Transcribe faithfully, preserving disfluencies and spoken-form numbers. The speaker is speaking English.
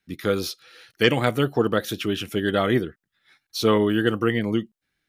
because they don't have their quarterback situation figured out either. So you're going to bring in Luke